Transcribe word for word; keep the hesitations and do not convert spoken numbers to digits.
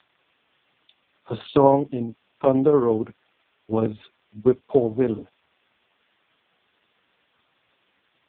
a song in Thunder Road was Whippoorwill.